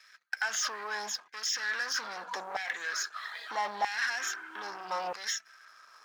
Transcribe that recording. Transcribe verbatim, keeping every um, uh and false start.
A su vez posee los siguientes barrios: Las Lajas, Los Mongos,